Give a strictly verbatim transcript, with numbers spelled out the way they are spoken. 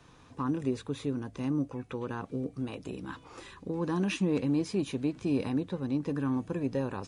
panel diskusiju na temu kultura u medijima. U današnjoj emisiji će biti emitovan integralno prvi deo razgovora